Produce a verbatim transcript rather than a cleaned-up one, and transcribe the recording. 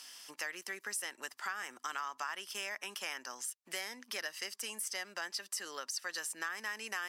thirty-three percent with Prime on all body care and candles. Then get a fifteen-stem bunch of tulips for just nine ninety-nine